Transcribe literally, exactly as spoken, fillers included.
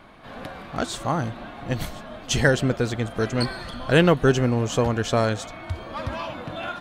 That's fine. And J R. Smith is against Bridgman. I didn't know Bridgman was so undersized.